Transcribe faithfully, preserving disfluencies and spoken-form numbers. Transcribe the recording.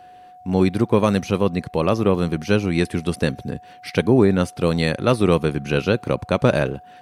Mój drukowany przewodnik po Lazurowym Wybrzeżu jest już dostępny. Szczegóły na stronie lazurowe wybrzeże kropka p l.